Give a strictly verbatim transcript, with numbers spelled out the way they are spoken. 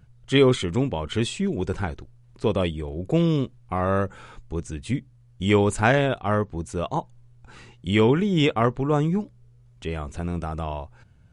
只有始终保持虚无的态度，做到有功而不自居，有才而不自傲，有力而不乱用，这样才能达到